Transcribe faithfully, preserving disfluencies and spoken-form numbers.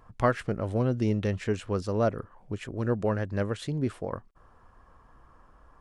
The parchment of one of the indentures was a letter, which Winterbourne had never seen before.